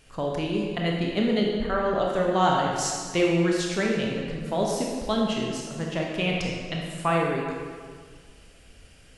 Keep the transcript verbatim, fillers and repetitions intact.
Culty, and at the imminent peril of their lives, they were restraining the convulsive plunges of a gigantic and fiery